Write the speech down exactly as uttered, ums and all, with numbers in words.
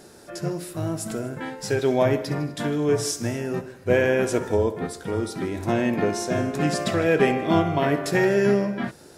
Little faster, said Whiting to a snail. There's a porpoise close behind us, and he's treading on my tail.